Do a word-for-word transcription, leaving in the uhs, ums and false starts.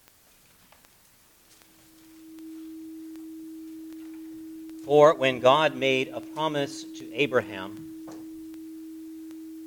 For when God made a promise to Abraham,